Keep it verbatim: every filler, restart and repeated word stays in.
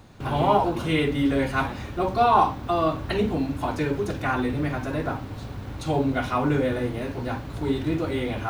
อ๋อโอเคดีเลยครับแล้วก็เอออันนี้ผมขอเจอผู้จัดการเลยได้ไหมครับจะได้แบบชมกับเขาเลยอะไรอย่างเงี้ยผมอยากคุยด้วยตัวเองอะครับ